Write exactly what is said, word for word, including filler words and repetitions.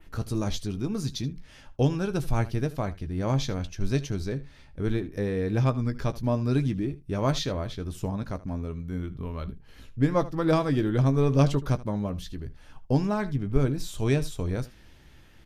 katılaştırdığımız için onları da fark ede fark ede yavaş yavaş çöze çöze böyle e, lahananın katmanları gibi yavaş yavaş ya da soğanı katmanları mı denir normalde. Benim aklıma lahana geliyor. Lahanada daha çok katman varmış gibi. Onlar gibi böyle soya soya